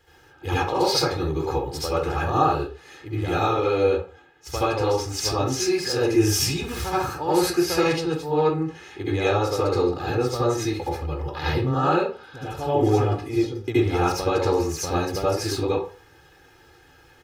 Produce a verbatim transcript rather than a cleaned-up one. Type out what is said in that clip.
Er hat Auszeichnungen bekommen, und zwar dreimal. Im Jahre zweitausendzwanzig seid ihr siebenfach ausgezeichnet worden, im Jahr zweitausendeinundzwanzig offenbar nur einmal und im, im Jahr zweitausendzweiundzwanzig sogar